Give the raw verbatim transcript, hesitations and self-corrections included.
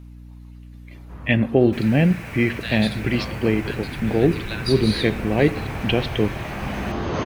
An old man with a breastplate of gold wouldn't have lied just to